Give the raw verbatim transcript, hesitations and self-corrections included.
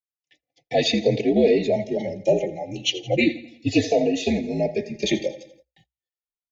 Així contribueix àmpliament al regnat del submarí i s'estableixen en una petita ciutat.